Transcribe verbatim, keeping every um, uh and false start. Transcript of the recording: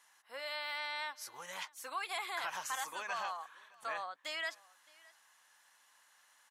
へえ、すごいねすごいねカラスすごいなそう、ね、っていうらしい